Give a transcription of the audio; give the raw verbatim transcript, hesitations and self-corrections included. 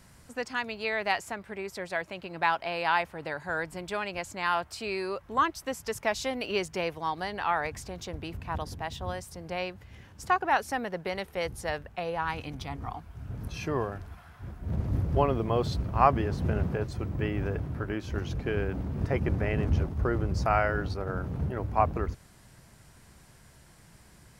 It's the time of year that some producers are thinking about A I for their herds, and joining us now to launch this discussion is Dave Lohman, our Extension Beef Cattle Specialist. And Dave, let's talk about some of the benefits of A I in general. Sure. One of the most obvious benefits would be that producers could take advantage of proven sires that are, you know, popular